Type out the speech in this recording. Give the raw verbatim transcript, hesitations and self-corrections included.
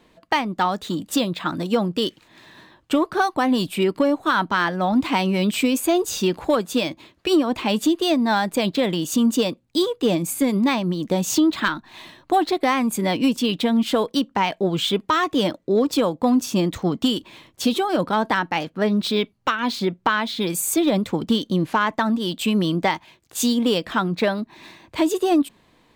半导体建厂的用地。竹科管理局规划把龙潭园区三期扩建，并由台积电呢在这里新建 一点四奈米的新厂。不过这个案子呢，预计征收 一百五十八点五九公顷土地，其中有高达 百分之八十八 是私人土地，引发当地居民的激烈抗争。台积电